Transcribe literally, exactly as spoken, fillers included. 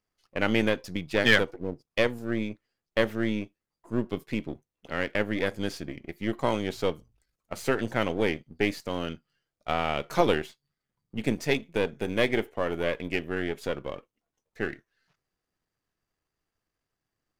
And I mean that to be jacked yeah. up against every every group of people, all right, every ethnicity. If you're calling yourself a certain kind of way based on uh, colors, you can take the, the negative part of that and get very upset about it, period.